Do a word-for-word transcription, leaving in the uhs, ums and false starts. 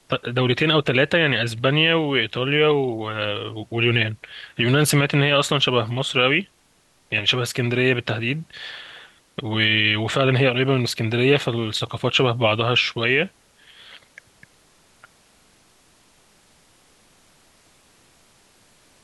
دولتين او ثلاثة، يعني اسبانيا وايطاليا و... واليونان. اليونان سمعت ان هي اصلا شبه مصر اوي، يعني شبه اسكندرية بالتحديد. و... وفعلا هي قريبة من اسكندرية، فالثقافات شبه بعضها شوية.